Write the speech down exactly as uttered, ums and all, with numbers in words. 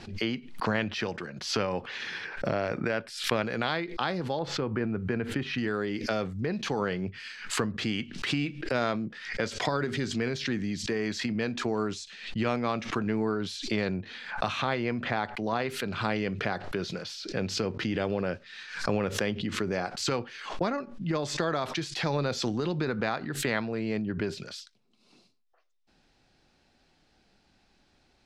eight grandchildren. So uh, that's fun. And I, I have also been the beneficiary of mentoring from Pete. Pete, um, as part of his ministry these days, he mentors young entrepreneurs in a high-impact life and high-impact business. And so, Pete, I want to I want to thank you for that. So why don't y'all start off just telling us a little bit about your family and your business?